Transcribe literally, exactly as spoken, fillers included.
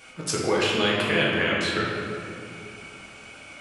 That's a question I can't answer.